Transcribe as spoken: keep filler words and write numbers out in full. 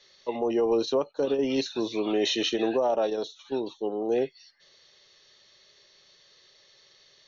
Umuyobozi w'akarere yisuzumishije indwara yasuzumwe